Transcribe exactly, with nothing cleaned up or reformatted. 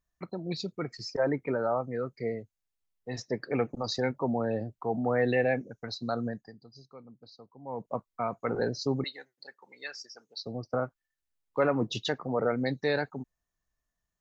parte muy superficial y que le daba miedo que, este, que lo conocieran como, eh, como él era personalmente. Entonces, cuando empezó como a, a perder su brillo, entre comillas, y se empezó a mostrar con la muchacha como realmente era, como